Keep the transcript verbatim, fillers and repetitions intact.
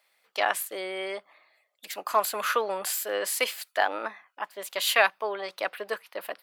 i liksom konsumtionssyften, att vi ska köpa olika produkter för att